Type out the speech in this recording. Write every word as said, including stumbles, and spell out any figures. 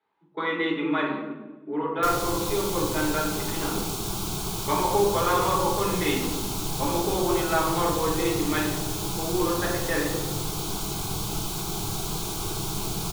koye leydi Mali wuro Dasor fiyogol gandal fitina Bamako ko lamorgo on leydi Bamako woni lamorgo leydi Mali ko wuro tati tele